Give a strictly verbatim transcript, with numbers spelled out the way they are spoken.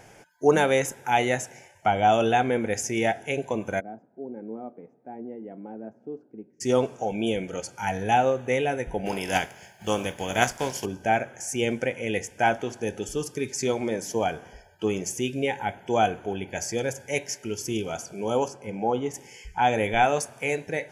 Una vez hayas pagado la membresía, encontrarás una nueva pestaña llamada suscripción o miembros al lado de la de comunidad, donde podrás consultar siempre el estatus de tu suscripción mensual, tu insignia actual, publicaciones exclusivas, nuevos emojis agregados, entre